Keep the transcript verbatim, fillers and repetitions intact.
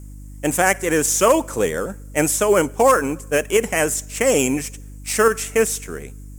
In fact, it is so clear and so important that it has changed church history.